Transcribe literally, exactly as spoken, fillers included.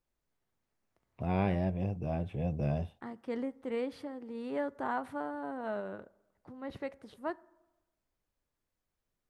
Ah, é verdade, verdade. Aquele trecho ali eu tava com uma expectativa